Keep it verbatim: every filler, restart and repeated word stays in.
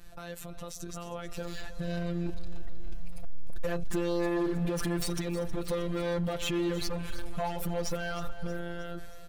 Det är fantastiskt, ja, verkligen. Um, ett uh, ganska hyfsat inhopp utav uh, Butch Williamson, ja, får man säga. Uh,